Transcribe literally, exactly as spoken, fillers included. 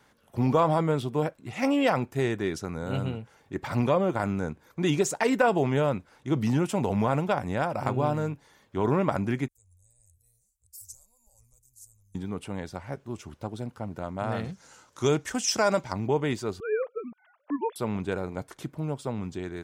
공감하면서도 행위 양태에 대해서는 이 반감을 갖는. 근데 이게 쌓이다 보면 이거 민주노총 너무하는 거 아니야? 라고 음. 하는 여론을 만들기 때문에 민주노총에서 해도 좋다고 생각합니다만 네. 그걸 표출하는 방법에 있어서 문제라든가 특히 폭력성 문제에 대해서